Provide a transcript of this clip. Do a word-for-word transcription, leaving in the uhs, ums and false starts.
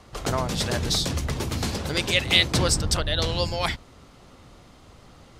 I don't understand this. Let me get into the tornado a little more.